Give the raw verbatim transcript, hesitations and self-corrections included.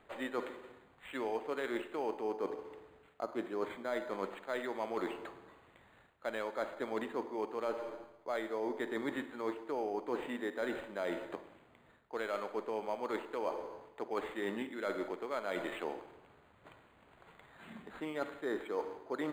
退き、死を恐れる人を尊び、悪事をしないとの誓いを守る人、金を貸しても利息を取らず、賄賂を受けて無実の人を陥れたりしない人、これらのことを守る人は、常しえに揺らぐことがないでしょう。新約聖書コリン